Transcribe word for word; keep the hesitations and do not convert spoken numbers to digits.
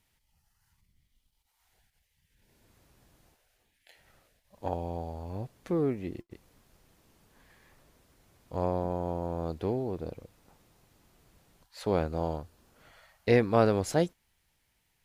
あー、アプリ。あー、どうだろう。そうやな。え、まあでも最